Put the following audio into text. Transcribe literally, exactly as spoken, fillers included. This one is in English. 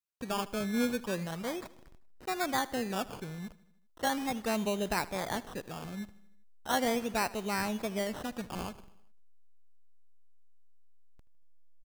Doctor musical numbers, some about their love scenes, some had grumbled about their exit lines, others about the lines of their second act.